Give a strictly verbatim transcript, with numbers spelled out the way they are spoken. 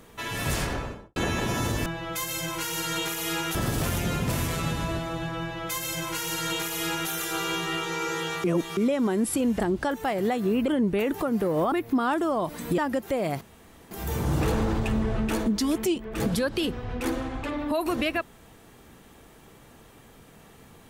ಒಳ್ಳೆ ಮನ್ಸಿನ ಸಂಕಲ್ಪ ಎಲ್ಲ ಈಡರನ್ ಬೇಡ್ಕೊಂಡು ಬಿಟ್ ಮಾಡು ಆಗತ್ತೆ. ಜ್ಯೋತಿ ಜ್ಯೋತಿ ಹೋಗು ಬೇಗ.